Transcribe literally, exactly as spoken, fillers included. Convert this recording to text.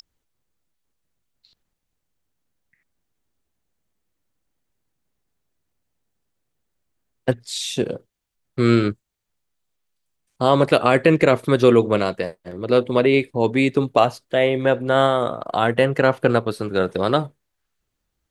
अच्छा। हम्म। हाँ मतलब आर्ट एंड क्राफ्ट में जो लोग बनाते हैं, मतलब तुम्हारी एक हॉबी, तुम पास टाइम में अपना आर्ट एंड क्राफ्ट करना पसंद करते हो, है ना?